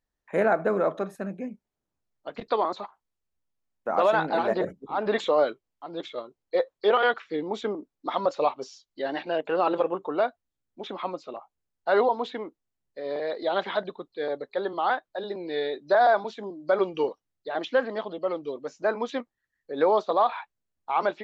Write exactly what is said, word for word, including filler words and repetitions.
هيلعب دوري ابطال السنه الجايه اكيد طبعا صح. طب انا عشان انا عندي اللعيبه. عندي ليك سؤال عندي ليك سؤال ايه إيه رايك في موسم محمد صلاح؟ بس يعني احنا اتكلمنا عن ليفربول كلها، موسم محمد صلاح هل هو موسم آه يعني انا في حد كنت آه بتكلم معاه قال لي ان ده موسم بالون دور، يعني مش لازم ياخد البالون دور، بس ده الموسم اللي هو صلاح عمل فيه